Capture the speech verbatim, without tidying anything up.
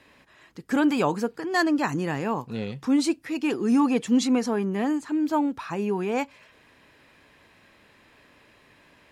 그런데 여기서 끝나는 게 아니라요. 네. 분식회계 의혹의 중심에 서 있는 삼성바이오의